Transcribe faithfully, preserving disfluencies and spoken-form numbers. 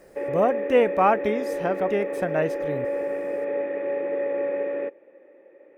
Birthday parties have cakes and ice cream.